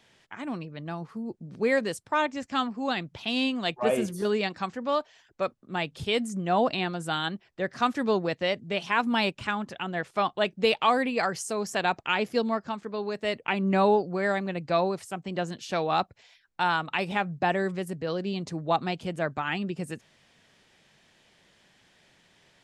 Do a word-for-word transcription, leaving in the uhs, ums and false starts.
I don't even know who, where this product has come, who I'm paying. Like, right. This is really uncomfortable, but my kids know Amazon. They're comfortable with it. They have my account on their phone. Like, they already are so set up. I feel more comfortable with it. I know where I'm going to go if something doesn't show up. Um, I have better visibility into what my kids are buying because it's